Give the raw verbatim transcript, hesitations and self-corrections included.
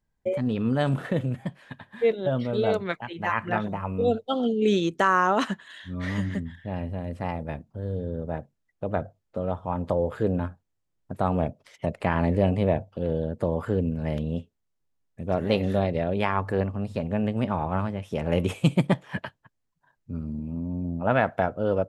สนิมเริ่มขึ้น ขึ้น เริ่มเป็นเริ่แบบดักมแบบสีดักดดำแล้วค่ะำดเริ่มต้องหลีตาว่า ๆอืมใช่ใช่ใช่แบบเออแบบก็แบบตัวละครโตขึ้นเนาะก็ต้องแบบจัดการในเรื่องที่แบบเออโตขึ้นอะไรอย่างนี้แล้วก็ใช่เร่งด้วยค่ะเดี๋ยวยาวเกินคนเขียนก็นึกไม่ออกแล้วเขาจะเขียนอะไรดี อืมแล้วแบบแบบเออแบบ